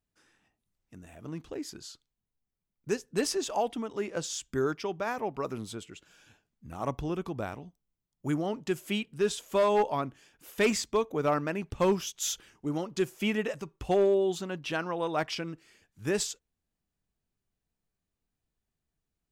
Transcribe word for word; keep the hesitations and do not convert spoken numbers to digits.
in the heavenly places. This, this is ultimately a spiritual battle, brothers and sisters, not a political battle. We won't defeat this foe on Facebook with our many posts. We won't defeat it at the polls in a general election. This